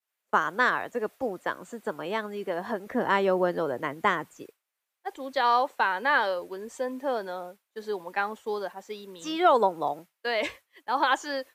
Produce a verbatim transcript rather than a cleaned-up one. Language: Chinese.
法纳尔这个部长是怎么样的一个很可爱又温柔的男大姐。那主角法纳尔文森特呢，就是我们刚刚说的，他是一名肌肉龙龙，对，然后他是